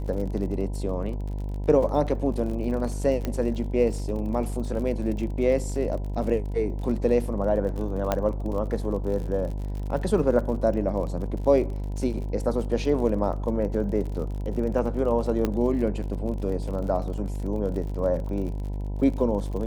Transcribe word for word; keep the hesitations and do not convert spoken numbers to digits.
esattamente le direzioni, però anche appunto in un'assenza del G P S, un malfunzionamento del G P S, avrei col telefono magari avrei potuto chiamare qualcuno anche solo per anche solo per raccontargli la cosa, perché poi sì, è stato spiacevole, ma come ti ho detto è diventata più una cosa di orgoglio. A un certo punto e sono andato sul fiume, ho detto eh qui qui conosco,